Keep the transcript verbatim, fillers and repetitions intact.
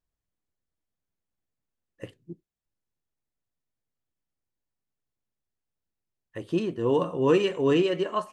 اكيد هو وهي وهي دي اصلا